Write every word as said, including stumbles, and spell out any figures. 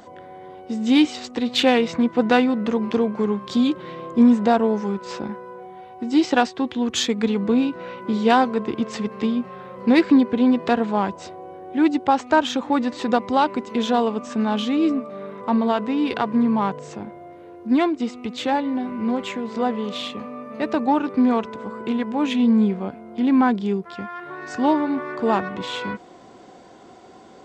Здесь, встречаясь, не подают друг другу руки и не здороваются. Здесь растут лучшие грибы, и ягоды, и цветы, но их не принято рвать. Люди постарше ходят сюда плакать и жаловаться на жизнь, а молодые — обниматься. Днем здесь печально, ночью зловеще. Это город мертвых, или Божья Нива, или могилки. Словом, кладбище.